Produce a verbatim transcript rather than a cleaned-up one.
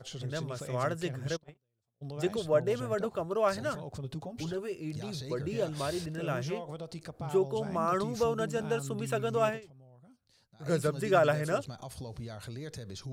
हिन मसवाड़ जे घर में जेको वॾे में वॾो कमरो आहे न, उन में एॾी वॾी अलमारी ॾिनल आहे जो को माण्हू बि उन जे अंदर सुम्ही सघंदो आहे। गज़ब जी ॻाल्हि आहे न।